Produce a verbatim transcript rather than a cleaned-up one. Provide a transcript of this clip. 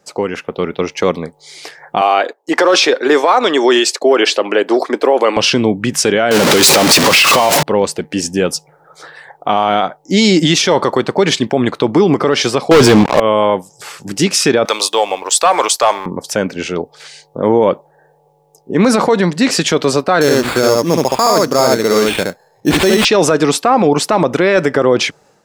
кореш, который тоже черный. А, и, короче, Ливан, у него есть кореш, там, блядь, двухметровая машина убийца реально, то есть там, типа, шкаф просто пиздец. А, и еще какой-то кореш, не помню, кто был, мы, короче, заходим э, в Дикси рядом с домом Рустама, Рустам в центре жил, вот. И мы заходим в Дикси, что-то затарили, ну, похавать брали, короче. И стоит чел сзади Рустама, у Рустама дреды, короче.